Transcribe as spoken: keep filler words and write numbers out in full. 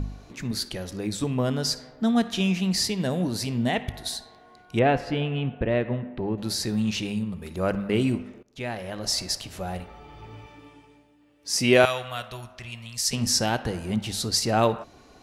ritmos que as leis humanas não atingem senão os ineptos, e assim empregam todo o seu engenho no melhor meio de a elas se esquivarem. Se há uma doutrina insensata e antissocial,